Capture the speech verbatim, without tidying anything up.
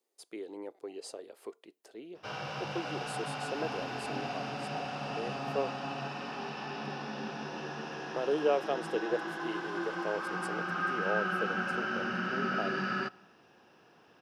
spelningen på Jesaja fyrtiotre och på Jesus som är den som Johannes är för. Maria framställer i detta avsnitt som ett ideal för den troende.